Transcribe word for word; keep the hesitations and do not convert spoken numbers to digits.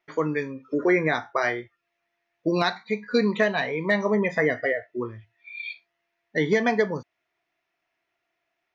คนหนึ่งกูก็ยังอยากไปกูงัดให้ขึ้นแค่ไหนแม่งก็ไม่มีใครอยากไปกับกูเลยไอ้เหี้ยแม่งจะหมด